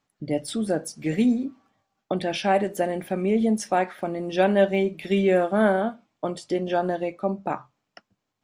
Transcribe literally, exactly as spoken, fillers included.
Der Zusatz "Gris" unterscheidet seinen Familienzweig von den Jeanneret Grieurin und den Jeanneret Compas.